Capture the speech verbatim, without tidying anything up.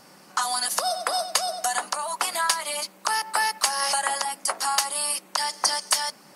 I wanna f but I'm broken hearted. Cry, cry, cry, but I like to party. Touch, touch, touch.